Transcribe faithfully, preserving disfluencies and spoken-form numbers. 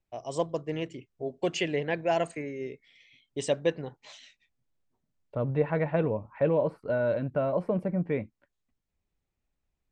اظبط دنيتي، والكوتش اللي هناك بيعرف ي- يثبتنا. طب دي حاجة حلوة حلوة أص... آه، انت اصلا ساكن فين؟